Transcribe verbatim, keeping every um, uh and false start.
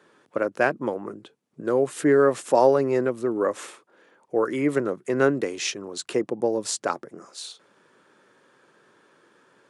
But at that moment, no fear of falling in of the roof, or even of inundation, was capable of stopping us.